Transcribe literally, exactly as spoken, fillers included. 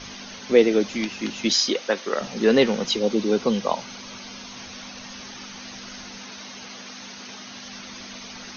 为这个剧去去写的歌，我觉得那种的契合度就会更高。